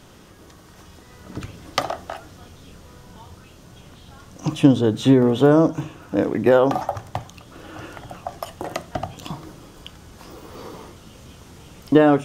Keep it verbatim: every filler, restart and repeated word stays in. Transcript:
As soon as that zeroes out, there we go. Now